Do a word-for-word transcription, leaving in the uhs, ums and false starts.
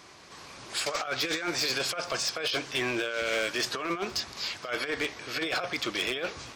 For Algeria, this is the first participation in the, this tournament. We are very, very happy to be here.